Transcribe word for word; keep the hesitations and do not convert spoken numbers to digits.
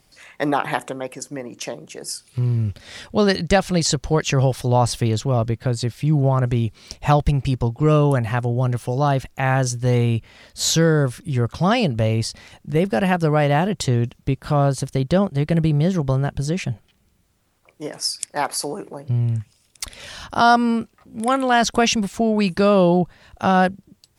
and not have to make as many changes. Mm. Well, it definitely supports your whole philosophy as well, because if you want to be helping people grow and have a wonderful life as they serve your client base, they've got to have the right attitude, because if they don't, they're going to be miserable in that position. Yes, absolutely. Mm. Um, one last question before we go. Uh,